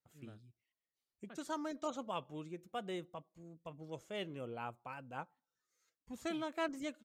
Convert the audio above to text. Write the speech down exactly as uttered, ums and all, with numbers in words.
να φύγει. Ναι. Εκτός άμα είναι τόσο παππούς, γιατί πάντα παππου, παππουδοφέρνει ο Λαβ πάντα, που θέλει να κάνει δια...